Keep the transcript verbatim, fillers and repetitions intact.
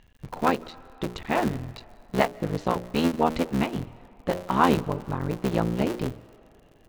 quite determined, let the result be what it may, that I won't marry the young lady.